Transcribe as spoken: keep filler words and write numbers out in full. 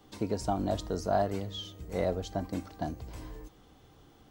A investigação nestas áreas é bastante importante.